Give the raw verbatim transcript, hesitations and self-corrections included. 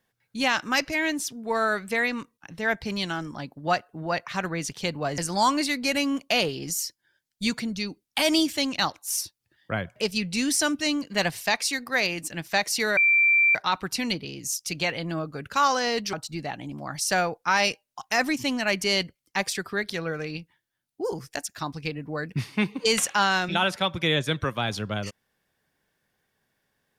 Yeah, my parents were very, their opinion on like what, what, how to raise a kid was, as long as you're getting A's, you can do anything else. Right. If you do something that affects your grades and affects your opportunities to get into a good college, not to do that anymore. So I, everything that I did extracurricularly, ooh, that's a complicated word, is um not as complicated as improviser, by the way.